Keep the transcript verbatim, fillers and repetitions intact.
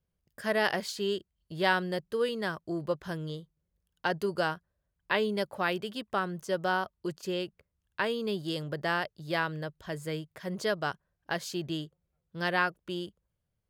ꯈꯔ ꯑꯁꯤ ꯌꯥꯝꯅ ꯇꯣꯏꯅ ꯎꯕ ꯐꯪꯢ, ꯑꯗꯨꯒ ꯑꯩꯅ ꯈ꯭ꯋꯥꯏꯗꯒꯤ ꯄꯥꯝꯖꯕ ꯎꯆꯦꯛ ꯑꯩꯅ ꯌꯦꯡꯕꯗ ꯌꯥꯝꯅ ꯐꯖꯩ ꯈꯟꯖꯕ ꯑꯁꯤꯗꯤ ꯉꯥꯔꯥꯛꯄꯤ꯫